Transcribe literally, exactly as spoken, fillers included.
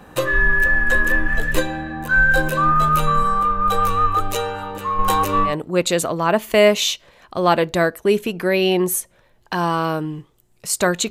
And which is a lot of fish, a lot of dark leafy greens, um, starchy